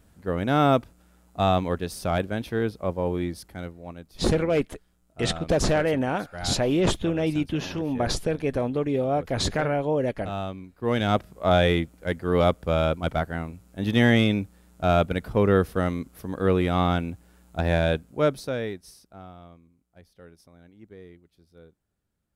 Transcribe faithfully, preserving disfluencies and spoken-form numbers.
growing up, um, or just side ventures. I've always kind of wanted to. Zerbait eskutatzearena, saiestu nahi dituzun bazterketa ondorioak azkarrago erakan. Um, growing up, I I grew up. Uh, my background engineering. Uh, been a coder from from early on. I had websites. Um, I started selling on eBay, which is a